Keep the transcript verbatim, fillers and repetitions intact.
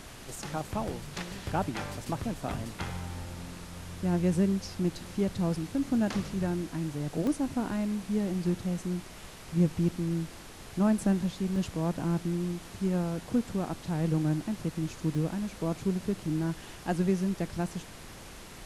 S K V. Gabi, was macht dein Verein? Ja, wir sind mit viertausendfünfhundert Mitgliedern ein sehr großer Verein hier in Südhessen. Wir bieten neunzehn verschiedene Sportarten, vier Kulturabteilungen, ein Fitnessstudio, eine Sportschule für Kinder. Also wir sind der klassisch